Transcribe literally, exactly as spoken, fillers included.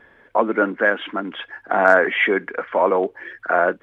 other investments uh, should follow. Uh,